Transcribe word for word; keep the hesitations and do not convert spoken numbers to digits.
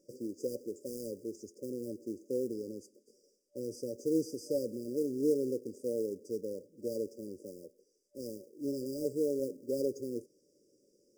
Matthew chapter five, verses twenty-one through thirty. And as, as uh, Teresa said, man, we're really looking forward to the Gather twenty-five. Uh, you know, when I hear what Gather twenty-five